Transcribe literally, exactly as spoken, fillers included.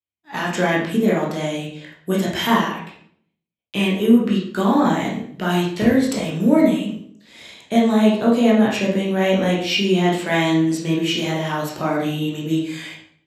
after I'd be there all day with a pack, and it would be gone by Thursday morning. And like, okay, I'm not tripping, right? Like she had friends, maybe she had a house party, maybe